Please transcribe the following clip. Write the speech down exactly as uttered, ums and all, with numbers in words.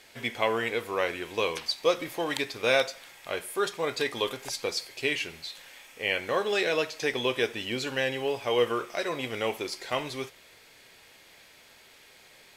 be powering a variety of loads. But before we get to that, I first want to take a look at the specifications. And normally I like to take a look at the user manual, however, I don't even know if this comes with